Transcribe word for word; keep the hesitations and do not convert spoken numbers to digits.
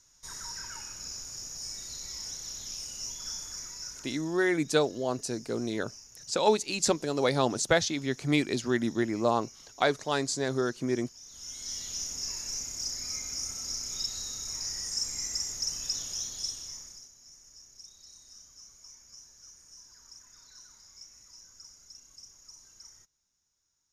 that you really don't want to go near. So always eat something on the way home, especially if your commute is really, really long. I have clients now who are commuting